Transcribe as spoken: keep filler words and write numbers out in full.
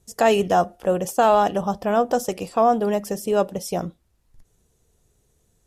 Skylab progresaba, los astronautas se quejaban de una excesiva presión.